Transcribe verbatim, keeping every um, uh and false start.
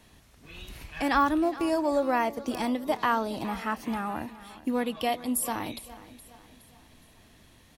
An automobile will arrive at the end of the alley in a half an hour. You are to get inside.